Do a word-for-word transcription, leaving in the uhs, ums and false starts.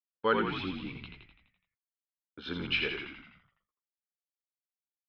Полюзи деньги. Замечательно.